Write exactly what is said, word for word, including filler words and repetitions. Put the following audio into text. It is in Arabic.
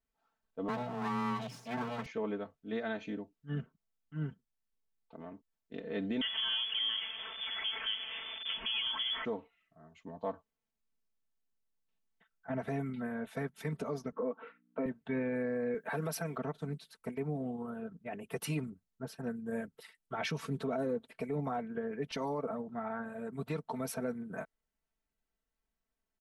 تمام. اشيله انا الشغل ده ليه انا اشيله؟ مم. مم. تمام. اديني شغل، أنا مش معترض. انا فاهم فاهم فهمت قصدك. اه طيب، آه، هل مثلا جربتوا ان انتوا تتكلموا آه، يعني كتيم مثلا، آه، مع، شوف انتوا بقى بتتكلموا مع الاتش ار او مع مديركم مثلا،